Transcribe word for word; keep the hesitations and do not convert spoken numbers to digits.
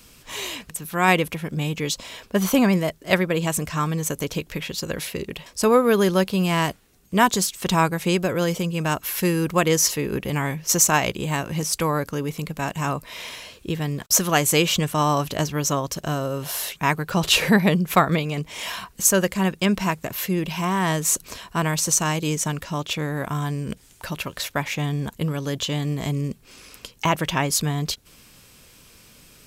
It's a variety of different majors. But the thing, I mean, that everybody has in common is that they take pictures of their food. So we're really looking at not just photography, but really thinking about food. What is food in our society? How historically we think about how even civilization evolved as a result of agriculture and farming. And so the kind of impact that food has on our societies, on culture, on cultural expression, in religion, and advertisement.